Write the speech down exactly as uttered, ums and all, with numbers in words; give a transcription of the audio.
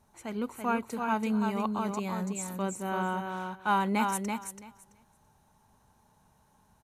So I look forward to having your audience for the uh, next next